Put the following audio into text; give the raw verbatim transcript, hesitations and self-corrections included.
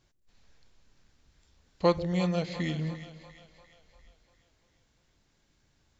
подмена фильм